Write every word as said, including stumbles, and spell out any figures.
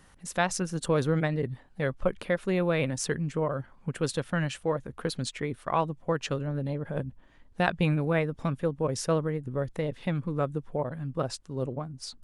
As fast as the toys were mended, they were put carefully away in a certain drawer, which was to furnish forth a Christmas tree for all the poor children of the neighborhood, that being the way the Plumfield boys celebrated the birthday of Him who loved the poor and blessed the little ones.